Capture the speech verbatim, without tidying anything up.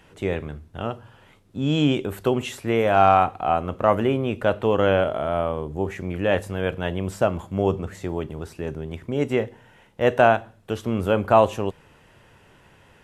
термин, да? И в том числе о, о направлении, которое, в общем, является, наверное, одним из самых модных сегодня в исследованиях медиа. Это то, что мы называем cultural